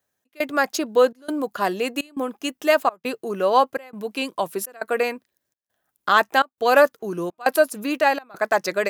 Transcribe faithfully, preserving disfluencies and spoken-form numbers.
Ticket मात्शी बदलून मुखाल्ली दी म्हूण कितले फावटीं उलोवप रे बुकिंग ऑफिसराकडेन. आतां परत उलोवपाचोच वीट आयला म्हाका ताचेकडेन.